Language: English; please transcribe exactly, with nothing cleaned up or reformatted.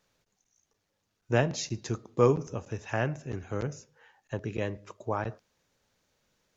Then she took both of his hands in hers and began to quietly talk.